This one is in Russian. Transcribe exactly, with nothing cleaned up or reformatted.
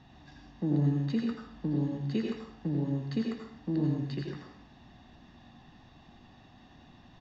Лунтик, лунтик, лунтик, лунтик.